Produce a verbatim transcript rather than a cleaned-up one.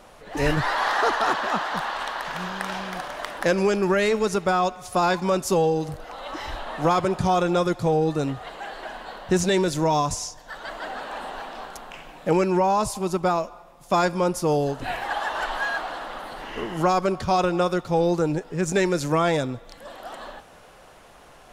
And, and when Ray was about five months old, Robin caught another cold, and his name is Ross. And when Ross was about five months old, Robin caught another cold, and his name is Ryan.